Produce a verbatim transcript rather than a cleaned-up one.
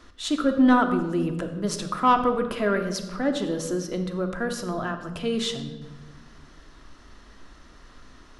She could not believe that Mister Cropper would carry his prejudices into a personal application.